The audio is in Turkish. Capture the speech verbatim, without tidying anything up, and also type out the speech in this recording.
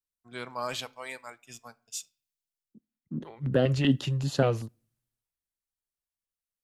Biliyorum, A Japonya Merkez Bankası. Bence ikinci şans.